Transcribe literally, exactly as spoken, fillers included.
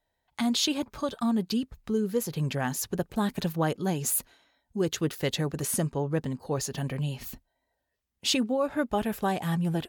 and she had put on a deep blue visiting dress with a placket of white lace, which would fit her with a simple ribbon corset underneath. She wore her butterfly amulet